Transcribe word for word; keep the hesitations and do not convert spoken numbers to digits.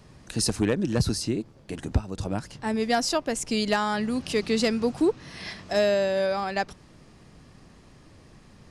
Christophe Willem, et de l'associer quelque part à votre marque? Ah mais bien sûr, parce qu'il a un look que j'aime beaucoup. Euh, la